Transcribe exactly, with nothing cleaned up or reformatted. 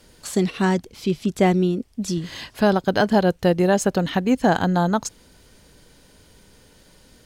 نقص حاد في فيتامين دي. فلقد أظهرت دراسة حديثة أن نقص